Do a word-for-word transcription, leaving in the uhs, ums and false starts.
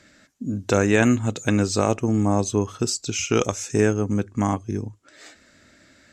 Diane hat eine sadomasochistische Affäre mit Mario.